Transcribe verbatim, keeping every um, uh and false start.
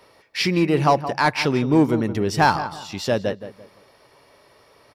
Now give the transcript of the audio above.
She needed help to actually move him into his house. She said that